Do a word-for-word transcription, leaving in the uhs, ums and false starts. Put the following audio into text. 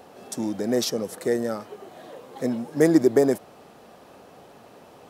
to the nation of Kenya, and mainly the benefit